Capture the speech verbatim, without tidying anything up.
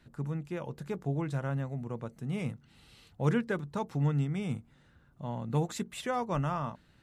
그분께 어떻게 복을 잘하냐고 물어봤더니 어릴 때부터 부모님이 어, 너 혹시 필요하거나